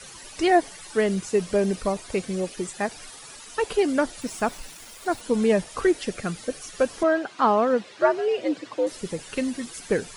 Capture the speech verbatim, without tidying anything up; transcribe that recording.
"Dear friend," said Bonaparte, taking off his hat, "I came not to sup, not for mere creature comforts, but for an hour of brotherly intercourse with a kindred spirit."